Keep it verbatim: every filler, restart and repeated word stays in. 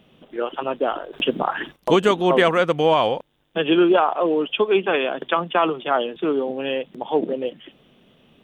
ပြီးတော့ဆန္ဒပြဖြစ်ပါတယ်ကိုကျော်ကိုတယောက်တည်းသဘောရောအဲဒီလိုပြဟိုချုပ်ကိစ္စရအကြောင်းကြားလို့ရတယ်ဆိုရုံနဲ့မဟုတ်ဘဲနဲ့